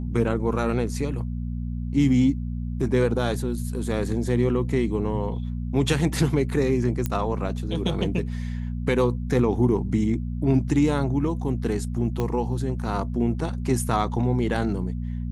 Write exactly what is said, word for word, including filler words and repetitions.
ver algo raro en el cielo. Y vi, de verdad, eso es, o sea, es en serio lo que digo, no, mucha gente no me cree, dicen que estaba borracho seguramente, pero te lo juro, vi un triángulo con tres puntos rojos en cada punta que estaba como mirándome.